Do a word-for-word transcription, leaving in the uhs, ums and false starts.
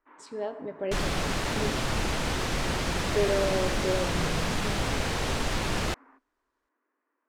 Ciudad me parece mucho, pero pero